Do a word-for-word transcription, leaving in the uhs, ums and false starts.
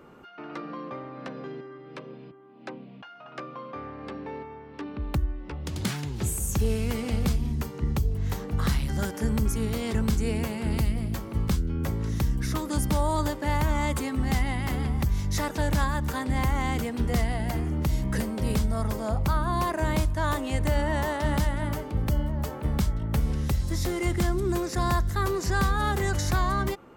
Сен айлы түндерімде жұлдыз болып әдемі жарқыратқан әлемді, күндей нұрлы арай таң еді. Жүрегімнің жаққан жарық шам